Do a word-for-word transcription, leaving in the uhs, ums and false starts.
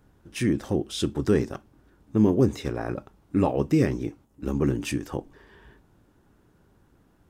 剧透是不对的。那么问题来了，老电影能不能剧透？